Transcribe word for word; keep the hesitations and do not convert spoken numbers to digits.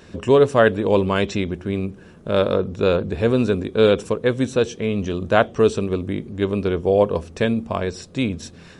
glorified the Almighty between uh, the, the heavens and the earth. For every such angel, that person will be given the reward of ten pious deeds.